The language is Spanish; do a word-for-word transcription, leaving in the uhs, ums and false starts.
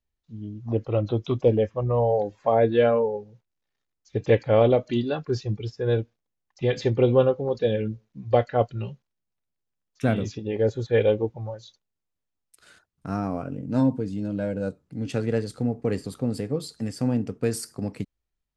y de pronto tu teléfono falla o se te acaba la pila, pues siempre es tener, tie- siempre es bueno como tener un backup, ¿no? Si, Claro. si llega a suceder algo como eso. Ah, vale. No, pues Gino, la verdad, muchas gracias como por estos consejos. En este momento, pues como que